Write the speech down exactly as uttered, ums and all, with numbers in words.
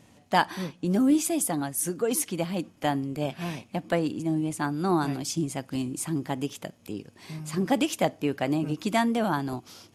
井上久志さんがすごい好きで入ったんで、はい、やっぱり井上さん の, あの新作に参加できたっていう、はい、参加できたっていうかね、うん、劇団ではあの